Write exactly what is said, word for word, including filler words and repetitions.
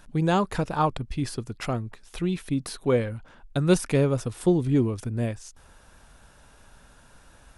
We now cut out a piece of the trunk three feet square, and this gave us a full view of the nest.